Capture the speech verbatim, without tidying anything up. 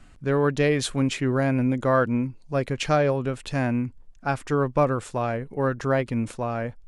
There were days when she ran in the garden, like a child of ten, after a butterfly or a dragonfly.